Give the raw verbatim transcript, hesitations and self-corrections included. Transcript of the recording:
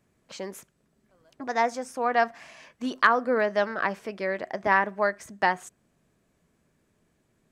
But that's just sort of the algorithm I figured that works best